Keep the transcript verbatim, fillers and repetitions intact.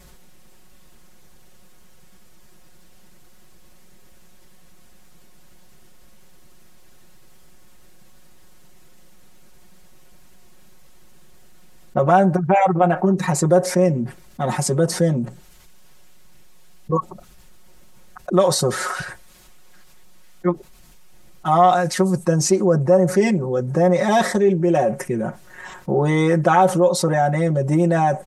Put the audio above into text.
طب انت تعرف انا كنت حاسبات فين؟ انا حاسبات فين؟ الاقصر. شوف. اه شوف التنسيق وداني فين، وداني اخر البلاد كده. وانت عارف الاقصر يعني ايه، مدينه